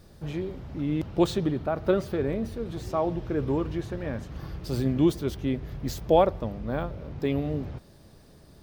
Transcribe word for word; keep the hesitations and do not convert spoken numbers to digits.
e possibilitar transferências de saldo credor de I C M S. Essas indústrias que exportam, né, têm um